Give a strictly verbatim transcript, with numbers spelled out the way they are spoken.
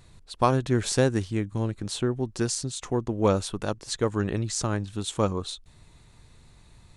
Spotted Deer said that he had gone a considerable distance toward the west without discovering any signs of his foes.